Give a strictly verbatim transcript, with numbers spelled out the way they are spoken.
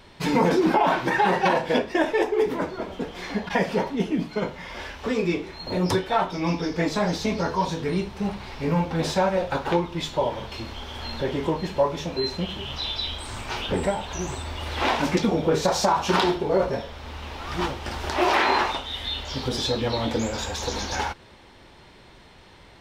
Non hai capito? Quindi è un peccato non pensare sempre a cose dritte e non pensare a colpi sporchi, perché i colpi sporchi sono questi. Peccato. Anche tu con quel sassaccio brutto, guarda te. E questo ce l'abbiamo anche nella sesta.